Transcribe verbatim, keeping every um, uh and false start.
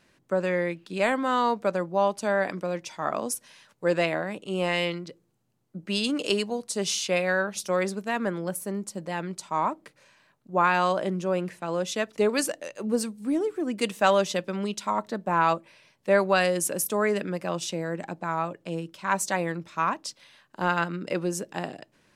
Brother Guillermo, Brother Walter, and Brother Charles were there, and being able to share stories with them and listen to them talk while enjoying fellowship, there was was really, really good fellowship. And we talked about, there was a story that Miguel shared about a cast iron pot. Um, it was a